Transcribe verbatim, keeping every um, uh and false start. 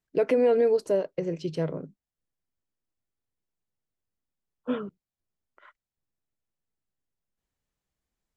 Lo que más me gusta es el chicharrón.